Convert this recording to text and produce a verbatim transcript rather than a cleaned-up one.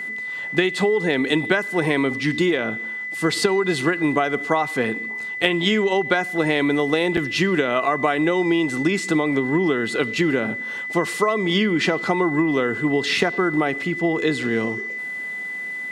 They told him, in Bethlehem of Judea, for so it is written by the prophet, and you, O Bethlehem, in the land of Judah, are by no means least among the rulers of Judah, for from you shall come a ruler who will shepherd my people Israel.